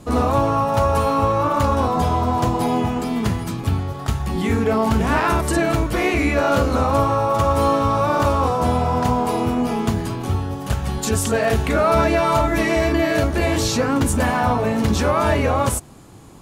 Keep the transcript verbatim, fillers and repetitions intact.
Alone. You don't have to be alone. Just let go your inhibitions now. Enjoy your